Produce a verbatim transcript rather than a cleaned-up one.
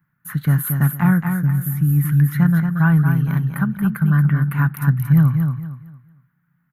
suggests that Erickson sees Lieutenant Riley and Company Commander Captain Hill